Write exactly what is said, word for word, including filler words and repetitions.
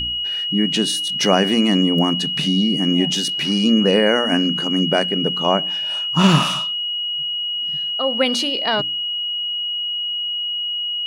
You're just driving and you want to pee and you're just peeing there and coming back in the car. Ah. Oh, when she... Um